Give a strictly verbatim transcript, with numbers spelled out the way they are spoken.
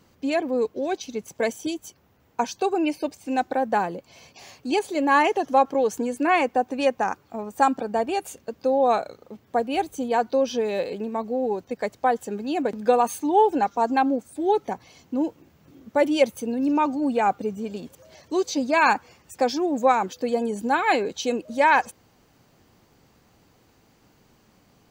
в первую очередь спросить, а что вы мне, собственно, продали? Если на этот вопрос не знает ответа сам продавец, то, поверьте, я тоже не могу тыкать пальцем в небо. Голословно по одному фото, ну, поверьте, ну не могу я определить. Лучше я скажу вам, что я не знаю, чем я